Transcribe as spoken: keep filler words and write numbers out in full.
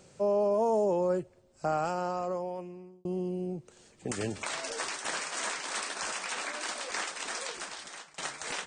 아론.